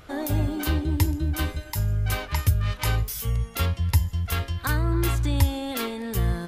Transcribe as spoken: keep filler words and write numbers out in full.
I'm still in love.